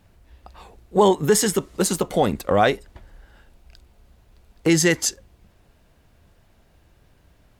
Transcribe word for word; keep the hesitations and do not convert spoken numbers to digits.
Well, this is the this is the point, all right? Is it